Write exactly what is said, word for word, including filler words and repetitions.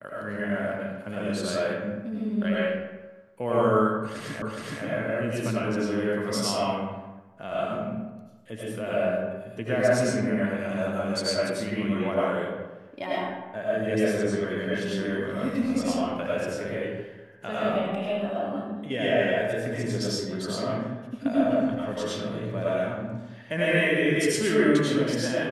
are on the other side, mm-hmm. right? Or, or it's funny, there's a lyric from a song. Um, it's the the grass isn't greener on the other side, it's green when you water it. Yeah. Uh, yes, there's a great Christian lyric from the song, but that's okay. Um, yeah, yeah, yeah, I think it's just a super song, uh, unfortunately, but um, and then it, it's true to an extent.